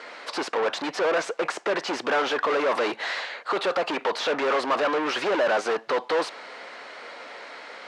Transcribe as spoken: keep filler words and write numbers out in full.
społecznicy oraz eksperci z branży kolejowej. Choć o takiej potrzebie rozmawiano już wiele razy, to to...